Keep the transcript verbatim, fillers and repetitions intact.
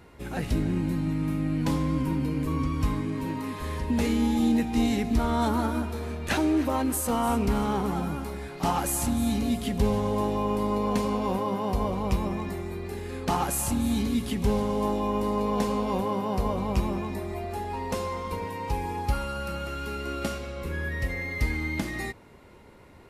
นี่นตีบมาทั้งวันสางาอาซีกิโบอาซีกิโบ